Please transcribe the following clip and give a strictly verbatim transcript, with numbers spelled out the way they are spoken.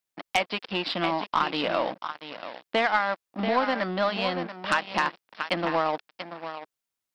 educational, educational audio. audio. There are there more are than a million, than a million podcasts, podcasts in the world. In the world.